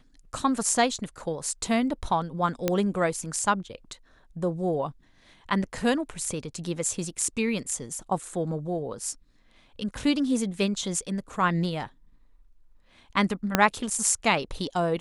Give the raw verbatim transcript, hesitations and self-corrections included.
Conversation, of course, turned upon one all-engrossing subject, the war, and the Colonel proceeded to give us his experiences of former wars, including his adventures in the Crimea, and the miraculous escape he owed